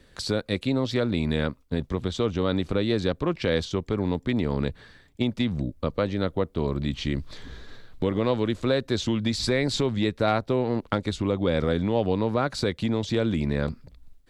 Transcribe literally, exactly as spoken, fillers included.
e chi non si allinea. Il professor Giovanni Fraiese a processo per un'opinione in tv, a pagina quattordici. Borgonovo riflette sul dissenso vietato anche sulla guerra. Il nuovo Novax è chi non si allinea.